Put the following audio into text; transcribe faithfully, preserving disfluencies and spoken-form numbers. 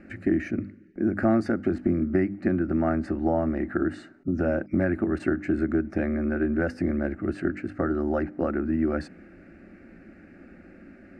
education. The concept has been baked into the minds of lawmakers that medical research is a good thing and that investing in medical research is part of the lifeblood of the U S